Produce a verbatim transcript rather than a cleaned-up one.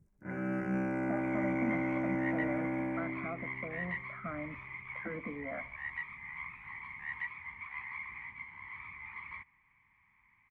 are how the soul times through the year.